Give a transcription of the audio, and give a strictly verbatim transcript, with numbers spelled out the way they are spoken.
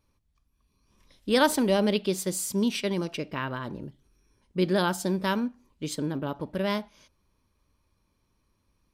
Jela jsem do Ameriky se smíšeným očekáváním. Bydlela jsem tam, když jsem tam byla poprvé,